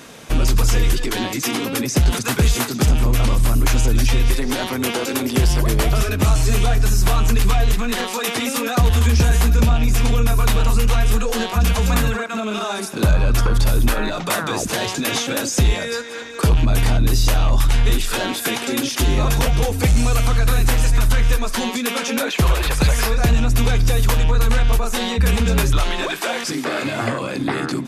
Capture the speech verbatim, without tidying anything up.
Immer super safe, ich gewinne easy, nur wenn ich sag, du bist der Beste, du bist ein Flow, aber fahren durch was deinen Shit. Ich denk mir einfach nur darin und hier ist er gewählt. Aber deine Parts sind leicht, das ist wahnsinnig, weil ich meine, ich hab voll die Peace ohne Auto, den Scheiß mit dem Money, sie holen einfach über tausend Lines, wurde ohne Punch auf meine Rap-Namen reimst. Leider trifft halt null, aber bist technisch versiert. Guck mal, kann ich auch, ich fremdfick wie ein Stier. Apropos ficken, Motherfucker, dein Text ist perfekt, der machst rum wie eine Virgin. Ich schwöre, ich hab Sex. Mit einen hast du recht, ja, ich hol dich bei deinem Rap, aber sehe hier kein Hindernis. Lass mich der Defekt. Sing deine Hau ein Lied, du